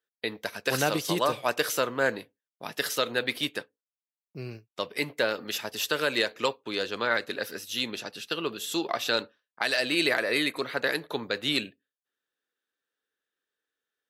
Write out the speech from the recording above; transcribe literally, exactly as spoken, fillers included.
انت هتخسر صلاح وهتخسر ماني وهتخسر نبي كيتا. مم. طب انت مش هتشتغل يا كلوب ويا جماعة الاف اس جي، مش هتشتغلوا بالسوق عشان على قليل على قليل يكون حدا عندكم بديل